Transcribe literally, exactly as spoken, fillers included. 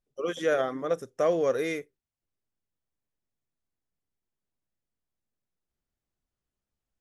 التكنولوجيا عمالة تتطور ايه.